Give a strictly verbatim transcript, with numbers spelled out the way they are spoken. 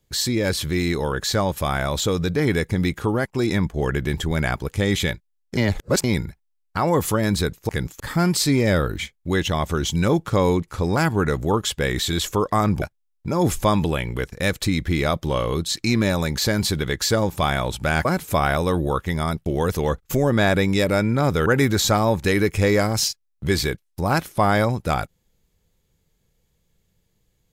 C S V or Excel file so the data can be correctly imported into an application. Eh, but in our friends at Concierge, which offers no-code collaborative workspaces for onboarding. No fumbling with F T P uploads, emailing sensitive Excel files back that file or working on fourth or formatting yet another. Ready to solve data chaos? Visit flatfile dot com.